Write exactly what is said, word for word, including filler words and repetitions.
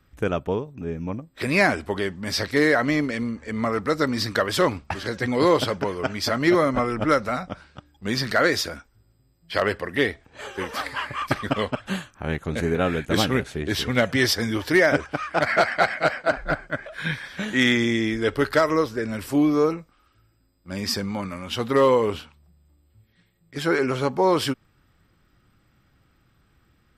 ¿El apodo de mono? Genial, porque me saqué, a mí en, en Mar del Plata me dicen cabezón, o sea, tengo dos apodos. Mis amigos de Mar del Plata me dicen cabeza. Ya ves por qué. Tengo, a ver, considerable el tamaño. Es, un, sí, es sí. una pieza industrial. Y después Carlos, en el fútbol, me dicen mono. Nosotros, eso, los apodos